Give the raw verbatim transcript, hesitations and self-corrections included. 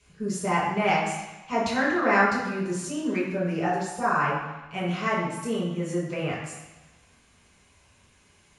who sat next, had turned around to view the scenery from the other side and hadn't seen his advance.